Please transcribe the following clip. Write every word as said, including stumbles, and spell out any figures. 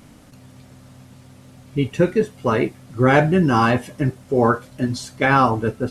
He took his plate, grabbed a knife and fork and scowled at the